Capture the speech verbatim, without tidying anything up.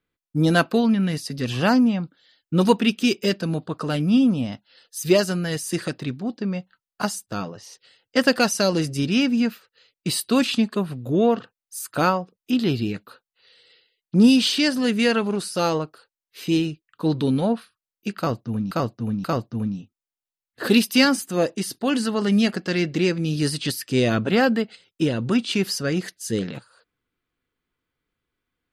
не наполненные содержанием, но вопреки этому поклонение, связанное с их атрибутами, осталось. Это касалось деревьев, источников, гор, скал или рек. Не исчезла вера в русалок, фей, колдунов и колдуней. колдуней, колдуней. Христианство использовало некоторые древние языческие обряды и обычаи в своих целях.